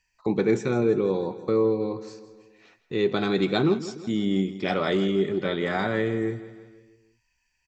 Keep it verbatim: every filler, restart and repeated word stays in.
competencia de los Juegos eh, Panamericanos y claro, ahí en realidad es